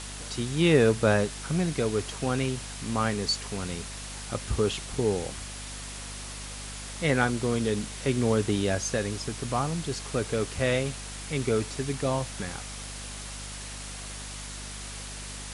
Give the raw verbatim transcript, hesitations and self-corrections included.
to you, but I'm going to go with twenty minus twenty, a push-pull. And I'm going to ignore the uh, settings at the bottom, just click OK and go to the golf map.